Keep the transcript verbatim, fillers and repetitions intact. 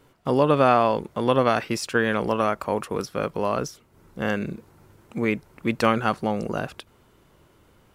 A lot of our a lot of our history and a lot of our culture was verbalized, and we we don't have long left.